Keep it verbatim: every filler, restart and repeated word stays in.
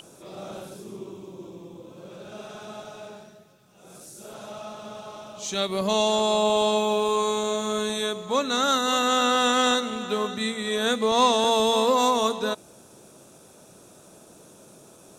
شبهای بلند و بی عبادت